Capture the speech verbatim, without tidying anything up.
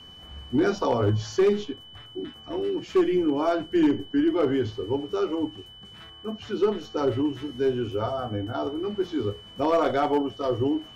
Nessa hora, a gente sente um, um cheirinho no ar de perigo, perigo à vista, vamos estar juntos. Não precisamos estar juntos desde já, nem nada, não precisa. Na hora H, vamos estar juntos.